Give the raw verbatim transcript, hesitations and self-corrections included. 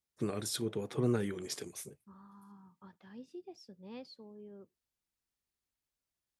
のある仕事は取らないようにしてますね。ああ、あ、大事ですね、そういう